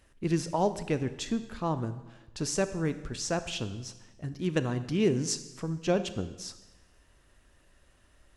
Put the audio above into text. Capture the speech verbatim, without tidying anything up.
It is altogether too common to separate perceptions and even ideas from judgments.